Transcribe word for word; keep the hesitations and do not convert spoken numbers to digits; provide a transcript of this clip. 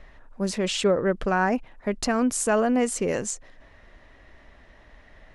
was her short reply, her tone sullen as his.